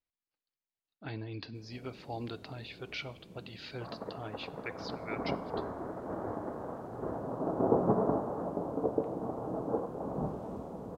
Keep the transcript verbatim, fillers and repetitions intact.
Eine intensive Form der Teichwirtschaft war die Feldteich-Wechselwirtschaft.